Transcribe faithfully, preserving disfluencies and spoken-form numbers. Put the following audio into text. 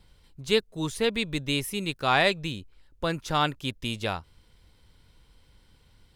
जे कुसै बी बदेसी निकाय दी पन्छान कीती जा।